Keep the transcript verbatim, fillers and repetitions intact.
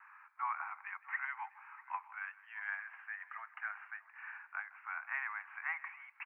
not have the approval of the U S A broadcasting outfit. Anyway, it's X E P